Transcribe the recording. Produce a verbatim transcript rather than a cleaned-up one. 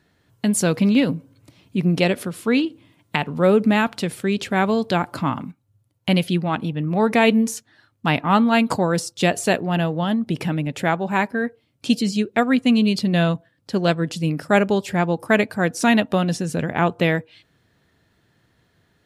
And so can you. You can get it for free at roadmap to free travel dot com. And if you want even more guidance, my online course, Jet Set one oh one, Becoming a Travel Hacker, teaches you everything you need to know to leverage the incredible travel credit card sign-up bonuses that are out there.